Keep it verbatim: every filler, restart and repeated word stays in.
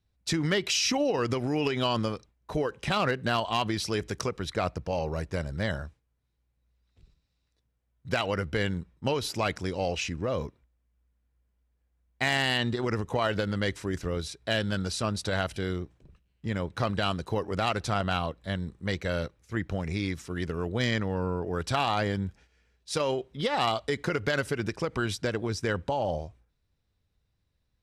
to make sure the ruling on the court counted. Now, obviously, if the Clippers got the ball right then and there, that would have been most likely all she wrote. And it would have required them to make free throws and then the Suns to have to, you know, come down the court without a timeout and make a three-point heave for either a win or or a tie. And so, yeah, it could have benefited the Clippers that it was their ball.